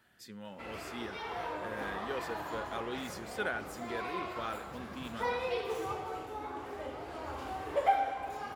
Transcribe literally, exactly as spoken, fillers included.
ossia eh, Joseph Aloysius Ratzinger, il quale continua